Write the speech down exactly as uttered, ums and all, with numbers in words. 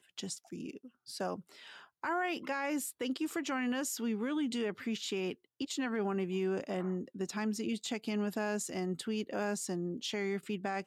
just for you. So, all right, guys, thank you for joining us. We really do appreciate each and every one of you and the times that you check in with us and tweet us and share your feedback.